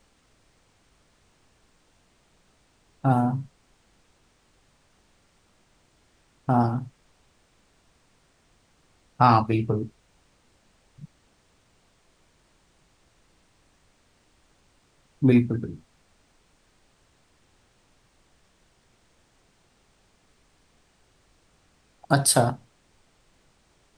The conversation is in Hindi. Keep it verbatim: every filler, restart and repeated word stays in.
हाँ हाँ हाँ बिल्कुल। बिल्कुल बिल्कुल। अच्छा।